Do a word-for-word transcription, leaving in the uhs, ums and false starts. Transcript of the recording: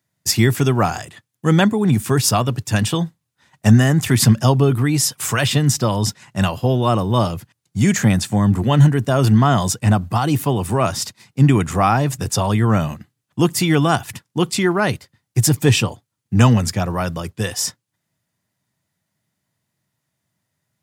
is here for the ride. Remember when you first saw the potential? And then through some elbow grease, fresh installs, and a whole lot of love, you transformed one hundred thousand miles and a body full of rust into a drive that's all your own. Look to your left. Look to your right. It's official. No one's got a ride like this.